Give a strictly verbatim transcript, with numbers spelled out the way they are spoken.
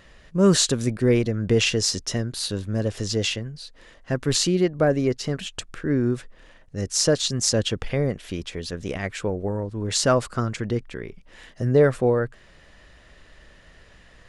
Most of the great ambitious attempts of metaphysicians have proceeded by the attempt to prove that such and such apparent features of the actual world were self-contradictory, and therefore